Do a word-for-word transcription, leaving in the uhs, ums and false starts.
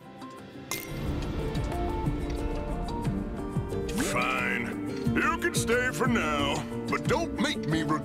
Fine. You can stay for now, but don't make me regret